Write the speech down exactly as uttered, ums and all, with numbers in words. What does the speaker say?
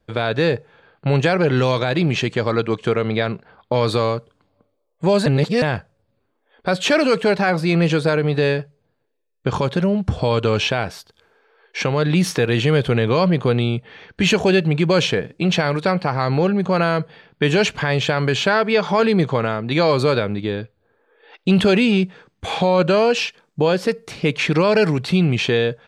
وعده منجر به لاغری میشه که حالا دکترها میگن آزاد؟ واضح نه. پس چرا دکتر تغذیه این اجازه رو میده؟ به خاطر اون پاداش است. شما لیست رژیمتو نگاه میکنی، پیش خودت میگی باشه این چند روزم تحمل میکنم، به جاش پنجشنبه شب یه حالی میکنم، دیگه آزادم دیگه. اینطوری پاداش باعث تکرار روتین میشه